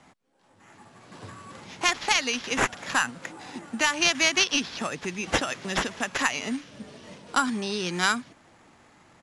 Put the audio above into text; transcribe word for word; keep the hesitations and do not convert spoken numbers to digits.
Herr Fellig ist krank. Daher werde ich heute die Zeugnisse verteilen. Ach nee, ne?